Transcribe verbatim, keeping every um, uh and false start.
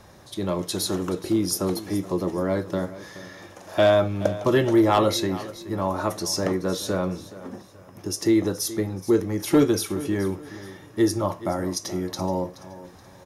you know, to sort of appease those people that were out there. Um, but in reality, you know, I have to say that um, this tea that's been with me through this review is not Barry's tea at all.